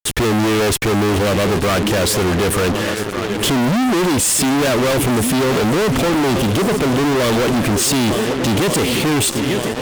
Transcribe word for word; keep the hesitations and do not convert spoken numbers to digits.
E S P N U, E S P N News will have other broadcasts that are different. Can you really see that well from the field? And more importantly, if you give up a little on what you can see, do you get to hear